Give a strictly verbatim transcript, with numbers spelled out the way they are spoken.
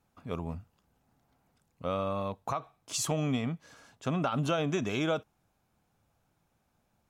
여러분. 어, 곽기송님, 저는 남자인데 네일 아트